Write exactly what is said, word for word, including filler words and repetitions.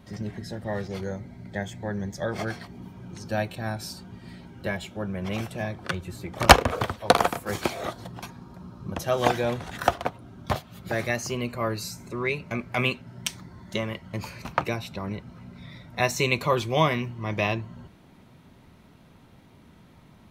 Disney Pixar Cars logo, Dashboardman's artwork, this die cast, Dashboardman name tag, H S C card, oh frick, Mattel logo. But I got Scenic Cars three, I, I mean, damn it, gosh darn it. As Scenic Cars one, my bad.